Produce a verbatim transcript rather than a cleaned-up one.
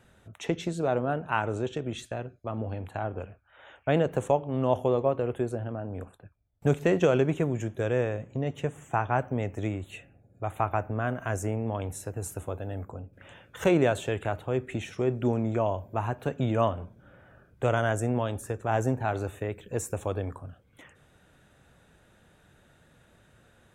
چه چیزی برای من ارزش بیشتر و مهمتر داره و این اتفاق ناخودآگاه داره توی ذهن من میفته. نکته جالبی که وجود داره اینه که فقط مدریک و فقط من از این مایندست استفاده نمی‌کنیم. خیلی از شرکت‌های پیشرو دنیا و حتی ایران دارن از این مایندست و از این طرز فکر استفاده می‌کنن.